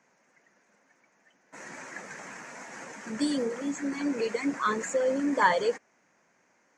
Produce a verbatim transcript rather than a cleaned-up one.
The Englishman didn't answer him directly.